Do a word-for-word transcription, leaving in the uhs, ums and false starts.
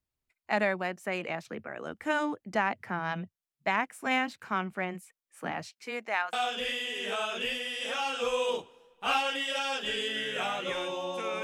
at our website, ashley barlow co dot com backslash conference slash two thousand. Ali, Ali, hello. Ali, Ali, hello.